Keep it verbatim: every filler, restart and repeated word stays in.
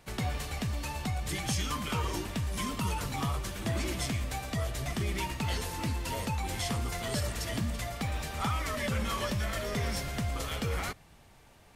Did you know you could unlock Luigi by completing every death wish on the first attempt? I don't even know what that is, but I